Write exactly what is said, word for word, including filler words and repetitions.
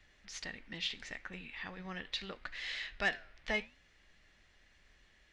static mesh exactly how we want it to look, but they